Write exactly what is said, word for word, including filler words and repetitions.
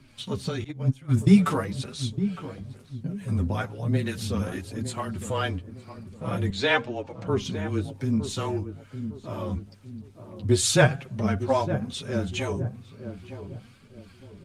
So let's say he went through the crisis in the Bible. I mean, it's uh, it's it's hard to find uh, an example of a person who has been so uh, beset by problems as Job.